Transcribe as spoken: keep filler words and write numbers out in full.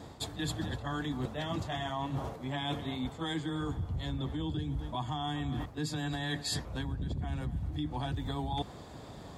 District Attorney was downtown. We had the treasurer in the building behind this annex. They were just kind of, people had to go all